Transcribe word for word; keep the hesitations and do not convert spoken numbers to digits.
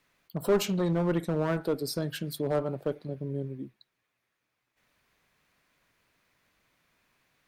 Unfortunately, nobody can warrant that the sanctions will have an effect on the community.